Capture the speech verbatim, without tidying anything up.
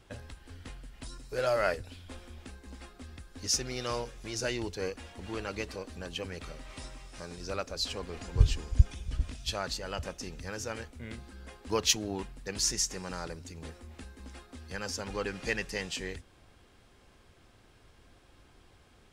Well, alright. You see me, you know, me as a youth, uh, we go in a ghetto in a Jamaica. And there's a lot of struggle to go through. Charge you a lot of things. You understand me? Mm. Go through them system and all them things. You understand me? Go to them penitentiary.